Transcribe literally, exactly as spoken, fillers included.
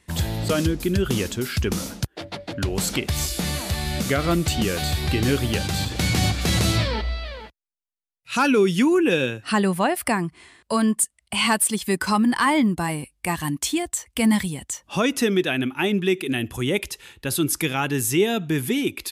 Seine generierte Stimme. Los geht's. Garantiert generiert. Hallo Jule. Hallo Wolfgang. Und herzlich willkommen allen bei Garantiert generiert. Heute mit einem Einblick in ein Projekt, das uns gerade sehr bewegt